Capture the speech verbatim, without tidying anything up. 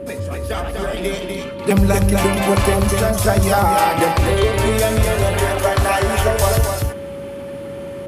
Them like them potential, yeah. Them play and never recognize the